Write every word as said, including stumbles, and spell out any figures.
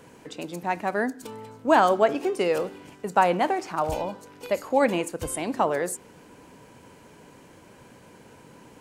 Changing pad cover? Well, what you can do is buy another towel that coordinates with the same colors